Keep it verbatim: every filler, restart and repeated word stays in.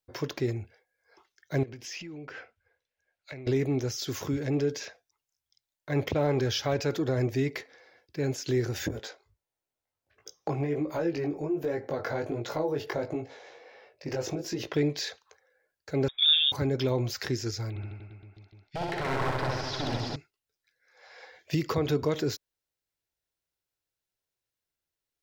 kaputt gehen. Eine Beziehung, ein Leben, das zu früh endet, ein Plan, der scheitert oder ein Weg, der ins Leere führt. Und neben all den Unwägbarkeiten und Traurigkeiten, die das mit sich bringt, kann das auch eine Glaubenskrise sein. Wie kann Gott das zulassen? Wie konnte Gott es